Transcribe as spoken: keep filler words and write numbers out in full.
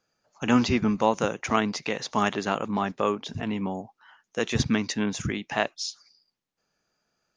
I don't even bother trying to get spiders out of my boat anymore, they're just maintenance-free pets.